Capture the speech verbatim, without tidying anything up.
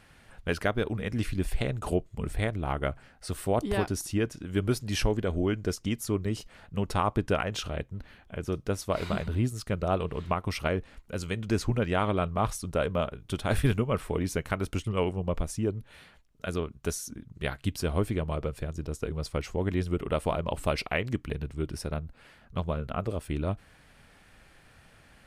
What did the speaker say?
Weil es gab ja unendlich viele Fangruppen und Fanlager, sofort ja. protestiert, wir müssen die Show wiederholen, das geht so nicht, Notar bitte einschreiten. Also das war immer ein Riesenskandal und, und Marco Schreil, also wenn du das hundert Jahre lang machst und da immer total viele Nummern vorliest, dann kann das bestimmt auch irgendwo mal passieren. Also das ja, gibt es ja häufiger mal beim Fernsehen, dass da irgendwas falsch vorgelesen wird oder vor allem auch falsch eingeblendet wird, ist ja dann nochmal ein anderer Fehler.